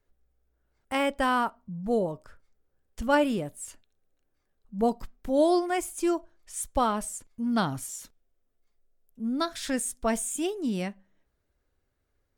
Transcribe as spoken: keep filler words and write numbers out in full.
Это Бог, Творец. Бог полностью спас нас. Наше спасение